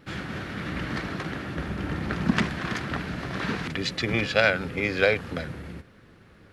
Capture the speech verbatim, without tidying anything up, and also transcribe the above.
Distinguished and he is right man.